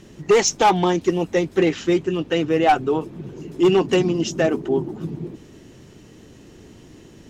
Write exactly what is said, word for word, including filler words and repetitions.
desse tamanho que não tem prefeito, não tem vereador e não tem Ministério Público.